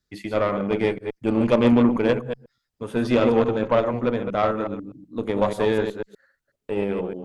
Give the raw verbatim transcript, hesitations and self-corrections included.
y sí, realmente que yo nunca me involucré. No sé si algo vos tenés para complementar lo que vos haces, eh, o